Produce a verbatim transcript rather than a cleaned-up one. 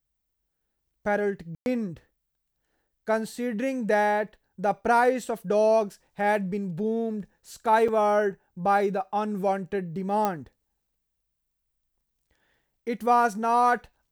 Parrot grinned, considering that the price of dogs had been boomed skyward by the unwanted demand. It was not